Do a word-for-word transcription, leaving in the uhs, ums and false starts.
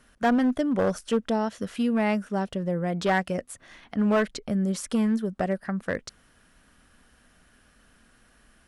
Thumb and Thimble stripped off the few rags left of their red jackets, and worked in their skins with better comfort.